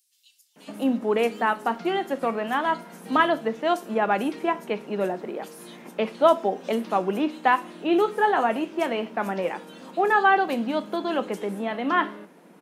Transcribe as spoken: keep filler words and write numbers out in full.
impureza, pasiones desordenadas, malos deseos y avaricia, que es idolatría. Esopo, el fabulista, ilustra la avaricia de esta manera. Un avaro vendió todo lo que tenía de más